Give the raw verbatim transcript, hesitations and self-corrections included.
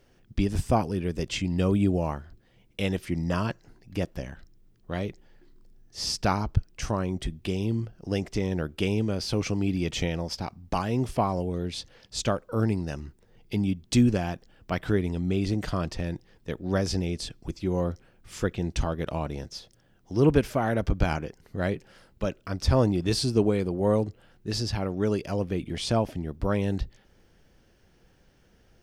Be the thought leader that you know you are. And if you're not, get there, right? Stop trying to game LinkedIn or game a social media channel. Stop buying followers. Start earning them. And you do that by creating amazing content that resonates with your freaking target audience. A little bit fired up about it, right? But I'm telling you, this is the way of the world. This is how to really elevate yourself and your brand.